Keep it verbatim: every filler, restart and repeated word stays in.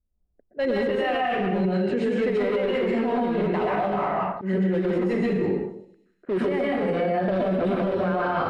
那你们现在你们就是这个内部先锋你们打到哪儿了？就是这个游戏进度。主线里面和很多关了，